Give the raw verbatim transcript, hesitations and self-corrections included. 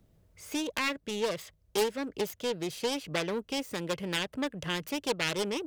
C R P F एवं इसके विशेष बलों के संगठनात्मक ढांचे के बारे में